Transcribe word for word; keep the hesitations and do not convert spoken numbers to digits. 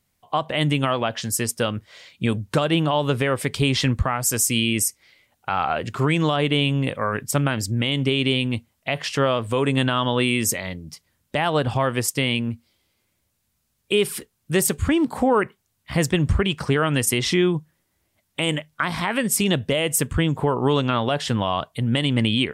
upending our election system, you know, gutting all the verification processes, uh, green lighting or sometimes mandating extra voting anomalies and ballot harvesting. If the Supreme Court has been pretty clear on this issue, and I haven't seen a bad Supreme Court ruling on election law in many, many years.